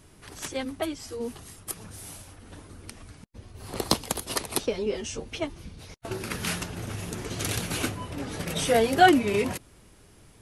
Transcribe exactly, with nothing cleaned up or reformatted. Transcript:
鲜贝酥、田园薯片，选一个鱼。